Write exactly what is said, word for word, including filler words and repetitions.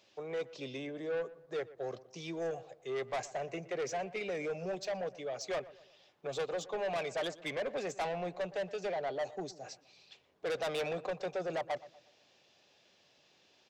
un equilibrio deportivo eh, bastante interesante y le dio mucha motivación. Nosotros como Manizales, primero pues estamos muy contentos de ganar las justas, pero también muy contentos de la parte